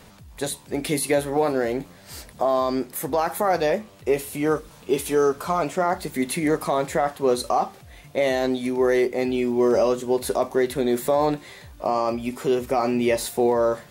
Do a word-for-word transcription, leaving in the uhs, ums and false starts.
just in case you guys were wondering, um, for Black Friday, if your if your contract, if your two-year contract was up and you were and you were eligible to upgrade to a new phone, um, you could have gotten the S four